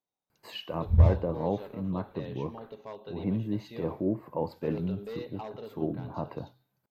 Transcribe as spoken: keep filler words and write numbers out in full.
Es starb bald darauf in Magdeburg, wohin sich der Hof aus Berlin zurückgezogen hatte.